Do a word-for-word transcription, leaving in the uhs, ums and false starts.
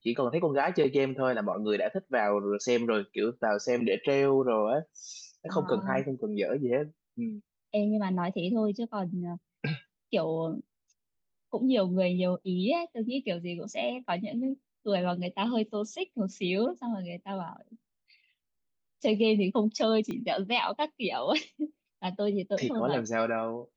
chỉ cần thấy con gái chơi game thôi là mọi người đã thích vào rồi xem rồi, kiểu vào xem để trêu rồi á. Nó không cần hay, Ờ, không cần dở gì hết. Ừ. em nhưng mà nói thế thôi chứ còn ờ, kiểu cũng nhiều người nhiều ý ấy. Tôi nghĩ kiểu gì cũng sẽ có những người mà người ta hơi toxic một xíu, xong rồi người ta bảo chơi game thì không chơi, chỉ dẻo dẹo các kiểu ấy. Và tôi thì tôi cũng Thì không có làm dám. sao đâu.